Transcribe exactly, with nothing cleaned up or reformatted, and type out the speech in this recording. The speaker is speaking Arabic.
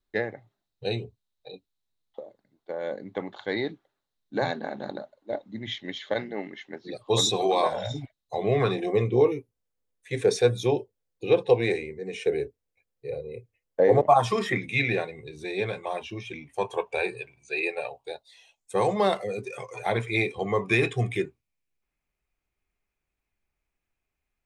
الشارع. ايوه ايوه. انت انت متخيل؟ لا لا لا لا لا، دي مش مش فن ومش لا مزيكا بص، خالص هو ولا. عموما عموما اليومين دول في فساد ذوق غير طبيعي من الشباب يعني. هم ايوه. ما عاشوش الجيل يعني زينا، ما عاشوش الفتره بتاع زينا او بتاع. فهم عارف ايه، هم بدايتهم كده.